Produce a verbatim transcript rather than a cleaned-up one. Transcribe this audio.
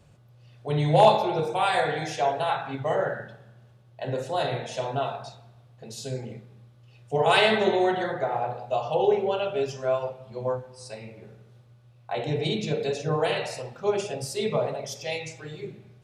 When you walk through the fire, you shall not be burned, and the flame shall not consume you. For I am the Lord your God, the Holy One of Israel, your Savior. I give Egypt as your ransom, Cush and Seba in exchange for you.